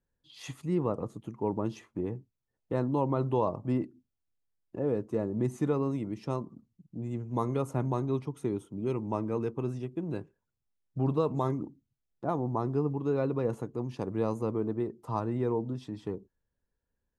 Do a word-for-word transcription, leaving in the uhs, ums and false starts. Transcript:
çiftliği var, Atatürk Orman Çiftliği. Yani normal doğa. Bir, evet, yani mesire alanı gibi. Şu an bir mangal, sen mangalı çok seviyorsun biliyorum. Mangal yaparız diyecektim de. Burada mang ya ama mangalı burada galiba yasaklamışlar. Biraz daha böyle bir tarihi yer olduğu için şey.